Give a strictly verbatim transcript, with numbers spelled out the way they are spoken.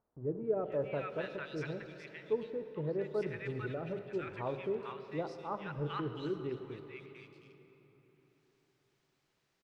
यदि आप ऐसा कर सकते हैं तो उसे चेहरे पर झुंझलाहट के भाव से या आह भरते हुए देखें।